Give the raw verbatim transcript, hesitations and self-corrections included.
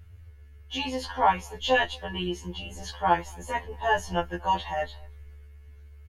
Jesus Christ. The Church believes in Jesus Christ, the second person of the Godhead.